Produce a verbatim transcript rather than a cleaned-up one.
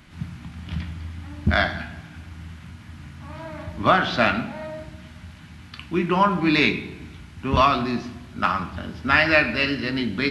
uh, version, we don't believe to all this nonsense. Neither there is any